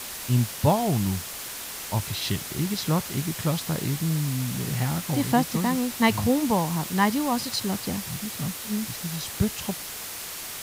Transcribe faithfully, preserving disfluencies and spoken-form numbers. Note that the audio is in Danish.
en borg nu, officielt. Ikke slot, ikke kloster, ikke en herregård. Det er første gang, ikke? Nej, Kronborg har. Nej, det er jo også et slot, ja. Det er et slot. Mm. Det skal være Spøttrup